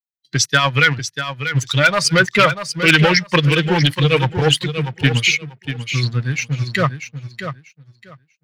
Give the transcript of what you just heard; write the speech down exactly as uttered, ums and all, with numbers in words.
Пестява време, пестява време. В крайна сметка, крайна сметка или може предварително да дефинира въпросите, които имаш, за да зададеш.